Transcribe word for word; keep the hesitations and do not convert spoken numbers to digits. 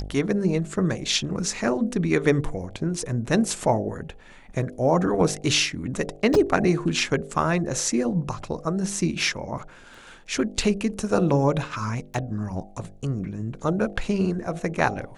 given the information was held to be of importance, and thenceforward an order was issued that anybody who should find a sealed bottle on the seashore should take it to the Lord High Admiral of England under pain of the gallows.